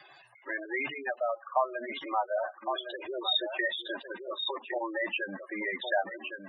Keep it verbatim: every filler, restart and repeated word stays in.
When reading about Colony's mother, Mister Hill suggested that the football legend be examined.